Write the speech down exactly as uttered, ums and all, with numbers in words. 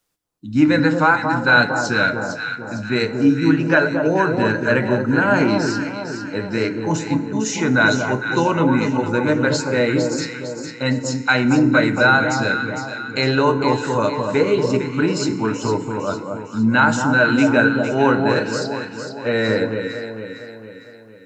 Given the fact that uh, the E U legal order recognizes uh, the constitutional autonomy of the member states, and I mean by that uh, a lot of uh, basic principles of uh, national legal orders, uh,